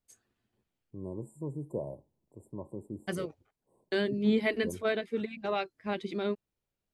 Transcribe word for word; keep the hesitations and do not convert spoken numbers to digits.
Na, das ist natürlich geil. Das macht natürlich Also, äh, nie Hände ins Feuer dafür legen, aber kann natürlich immer